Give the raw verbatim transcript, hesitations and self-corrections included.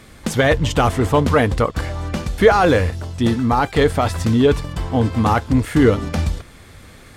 zweiten Staffel von Brand Talk. Für alle, die Marke fasziniert und Marken führen.